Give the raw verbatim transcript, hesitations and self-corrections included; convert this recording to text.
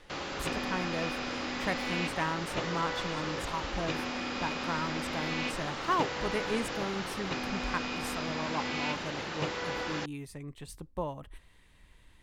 to kind of tread things down, sort of marching on top of that ground is going to help, but it is going to compact the soil a lot more than it would if you're using just a board.